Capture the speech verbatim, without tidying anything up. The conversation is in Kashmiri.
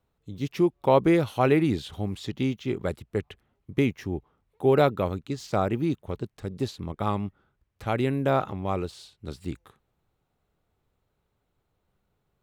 یہِ چھُ كابے ہالیڈیز ہوم سٹے چہِ وتہِ پٮ۪ٹھ بیٚیہِ چھُ کوڈاگوہَس کِس ساروِی کھۄتہٕ تھٔدِس مقام تھاڈیانڈامولَس نزدیٖک۔